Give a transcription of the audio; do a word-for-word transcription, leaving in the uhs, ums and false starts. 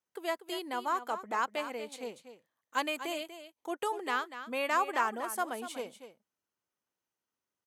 એક વ્યક્તિ નવા કપડાં પહેરે છે અને તે કુટુંબના મેળાવડાનો સમય છે.